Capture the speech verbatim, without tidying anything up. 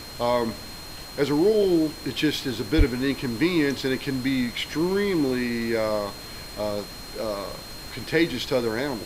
Um, as a rule, it just is a bit of an inconvenience, and it can be extremely uh, uh, uh, contagious to other animals.